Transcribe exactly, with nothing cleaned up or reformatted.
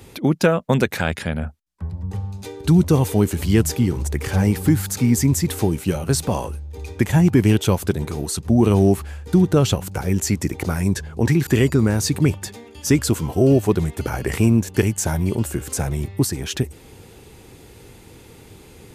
Die Uta und der Kai kennen. Die Uta fünfundvierzig und der Kai fünfzig sind seit fünf Jahren ein Paar. Der Kai bewirtschaftet einen grossen Bauernhof, die Uta arbeitet Teilzeit in der Gemeinde und hilft regelmäßig mit. Sei es auf dem Hof oder mit den beiden Kindern, dreizehn und fünfzehn, aus erster